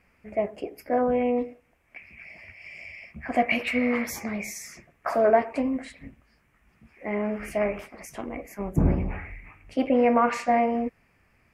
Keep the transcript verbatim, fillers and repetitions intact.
That keeps going. Other pictures, nice collecting. Oh, sorry, I just told me someone's coming in. Keeping your moshling.